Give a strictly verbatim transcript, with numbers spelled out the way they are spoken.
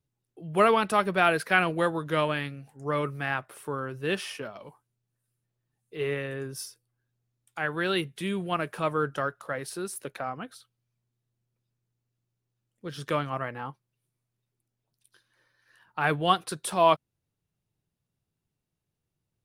what I want to talk about is kind of where we're going roadmap for this show is I really do want to cover Dark Crisis, the comics, which is going on right now. I want to talk